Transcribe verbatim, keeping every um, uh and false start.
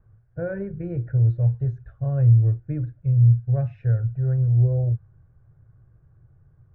Early vehicles of this kind were built in Russia during World